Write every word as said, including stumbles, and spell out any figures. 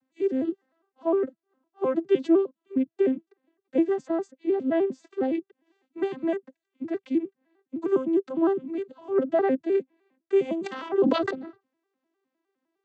ᱤᱨᱟᱹᱞ ᱦᱚᱲ ᱦᱚᱲ ᱫᱮᱡᱚᱜ ᱢᱤᱫᱴᱮᱱ ᱯᱮᱜᱟᱥᱟᱥ ᱮᱭᱟᱨᱞᱟᱭᱤᱱᱥ ᱯᱷᱞᱟᱭᱤᱴ ᱢᱮᱦᱢᱮᱫ ᱜᱟᱠᱤᱢ ᱜᱞᱩ ᱧᱩᱛᱩᱢᱟᱱ ᱢᱤᱫ ᱦᱚᱲ ᱫᱟᱨᱟᱭᱛᱮ ᱛᱮᱦᱮᱧ ᱦᱟᱨᱩᱵ ᱟᱠᱟᱱᱟ।